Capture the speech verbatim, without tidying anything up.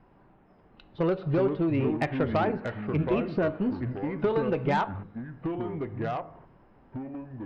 So let's go to the exercise. In each sentence, fill in the gap. Fill in the gap.